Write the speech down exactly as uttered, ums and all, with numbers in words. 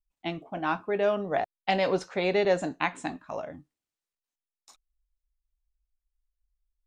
and quinacridone red, and it was created as an accent color.